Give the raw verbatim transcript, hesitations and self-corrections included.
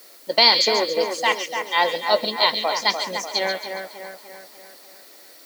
The band chose with Saxon as an opening act for Saxon Spinner.